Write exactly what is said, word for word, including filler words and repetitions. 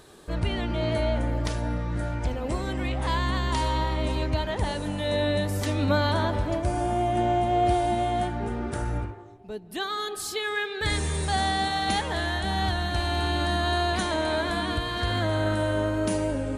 But don't you remember